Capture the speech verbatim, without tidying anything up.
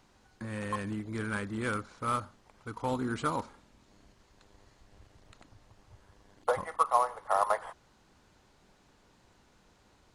and you can get an idea of uh, the quality yourself. Thank you for calling the car mechanic.